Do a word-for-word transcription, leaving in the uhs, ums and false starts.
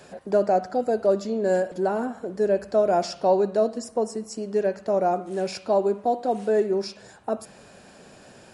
Dodatkowe godziny dla dyrektora szkoły, do dyspozycji dyrektora szkoły po to, by już